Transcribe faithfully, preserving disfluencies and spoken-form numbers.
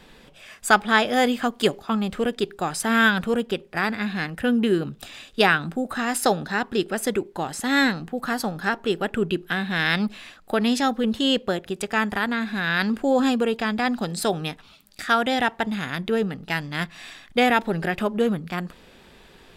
ซัพพลายเออร์ที่เขาเกี่ยวข้องในธุรกิจก่อสร้างธุรกิจร้านอาหารเครื่องดื่มอย่างผู้ค้าส่งค้าปลีกวัสดุก่อสร้างผู้ค้าส่งค้าปลีกวัตถุดิบอาหารคนให้เช่าพื้นที่เปิดกิจการร้านอาหารผู้ให้บริการด้านขนส่งเนี่ยเขาได้รับปัญหาด้วยเหมือนกันนะได้รับผลกระทบด้วยเหมือนกัน